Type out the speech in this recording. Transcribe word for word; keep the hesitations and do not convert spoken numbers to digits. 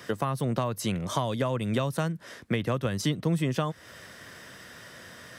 发送到井号一零一三，每条短信通讯商